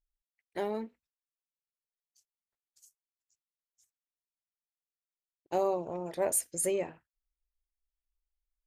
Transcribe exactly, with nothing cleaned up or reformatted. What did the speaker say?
آه. آه، آه، الرقص فظيع.